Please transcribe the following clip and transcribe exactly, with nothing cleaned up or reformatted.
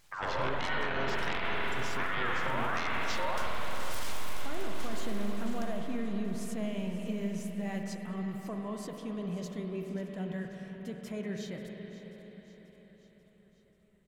Final question, and what I hear you saying is that um, for most of human history we've lived under dictatorships.